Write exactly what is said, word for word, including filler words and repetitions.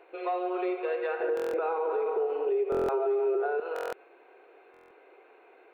قول كجهل بعضكم لبعض أن